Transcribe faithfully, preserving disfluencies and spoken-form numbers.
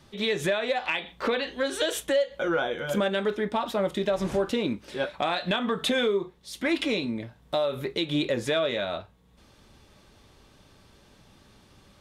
Iggy Azalea, I couldn't resist it. Right, right. It's my number three pop song of two thousand fourteen. Yep. Uh, number two, speaking of Iggy Azalea,